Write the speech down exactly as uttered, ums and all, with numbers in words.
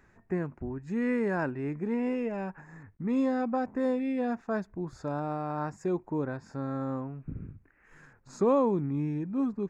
Tempo de alegria, minha bateria faz pulsar seu coração. Sou unidos do